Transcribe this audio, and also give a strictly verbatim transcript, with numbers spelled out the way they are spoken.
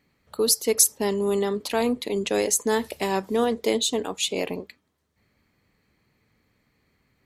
acoustics than when I'm trying to enjoy a snack I have no intention of sharing.